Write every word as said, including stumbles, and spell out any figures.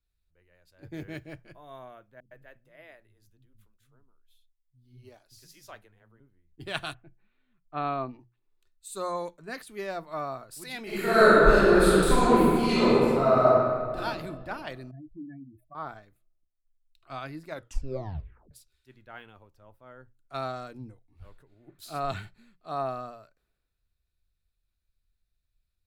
Big ass head, dude. uh, that that dad is the dude from Tremors. Yes, because he's like in every movie. Yeah. Um. So next we have uh Sammy Kerr, Tony Fields, uh, died, who died in nineteen ninety-five. Uh, he's got twelve. Did he die in a hotel fire? Uh, no. Okay. Whoops. Uh, uh.